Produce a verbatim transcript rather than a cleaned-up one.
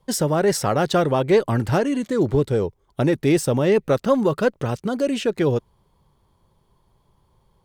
સવારે સાડા ચાર વાગ્યે અણધારી રીતે ઊભો થયો અને તે સમયે પ્રથમ વખત પ્રાર્થના કરી શક્યો.